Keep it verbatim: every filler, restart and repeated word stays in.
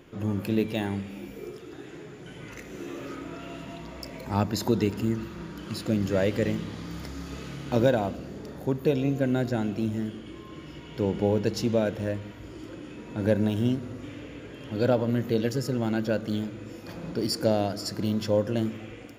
ढूंढ के लेके आया हूँ, आप इसको देखें, इसको एंजॉय करें। अगर आप खुद टेलरिंग करना जानती हैं तो बहुत अच्छी बात है, अगर नहीं, अगर आप अपने टेलर से सिलवाना चाहती हैं तो इसका स्क्रीनशॉट लें